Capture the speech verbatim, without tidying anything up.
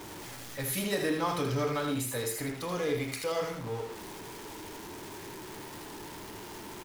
È figlia del noto giornalista e scrittore Victor Hugo.